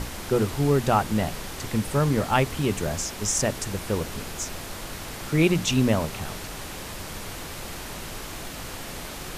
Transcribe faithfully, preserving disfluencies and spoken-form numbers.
Go to hooer dot net to confirm your I P address is set to the Philippines. Create a Gmail account.